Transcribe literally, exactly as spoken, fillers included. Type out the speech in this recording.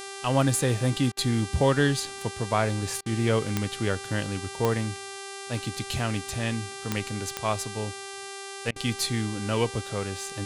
I want to say thank you to Porters for providing the studio in which we are currently recording. Thank you to County ten for making this possible. Thank you to Noah Pakotis and